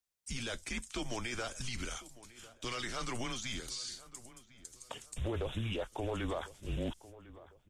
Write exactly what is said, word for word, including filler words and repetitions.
y la criptomoneda Libra. Don Alejandro, buenos días. Buenos días, ¿cómo le va? Un gusto.